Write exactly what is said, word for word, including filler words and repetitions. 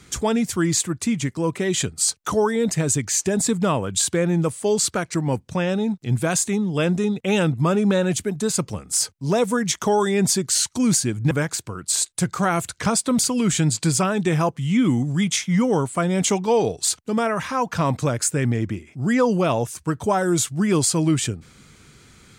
twenty-three strategic locations. Corient has extensive knowledge spanning the full spectrum of planning, investing, lending, and money management disciplines. Leverage Corient's exclusive of experts to craft custom solutions designed to help you reach your financial goals, no matter how complex they may be. Real wealth requires real solutions.